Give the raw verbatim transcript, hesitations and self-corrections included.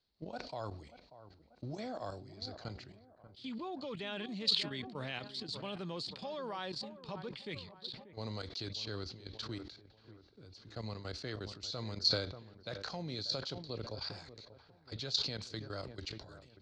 What are we? Where are we as a country? He will go down in history, perhaps, as one of the most polarizing public figures. One of my kids shared with me a tweet that's become one of my favorites, where someone said, "That Comey is such a political hack. I just can't figure out which party."